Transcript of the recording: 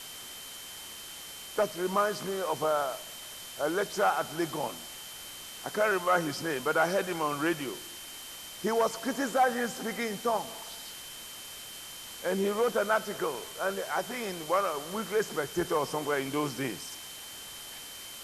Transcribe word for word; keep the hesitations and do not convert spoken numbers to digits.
That reminds me of a, a lecturer at Legon. I can't remember his name, but I heard him on radio. He was criticizing speaking in tongues. And he wrote an article, and I think in one of Weekly Spectator or somewhere in those days.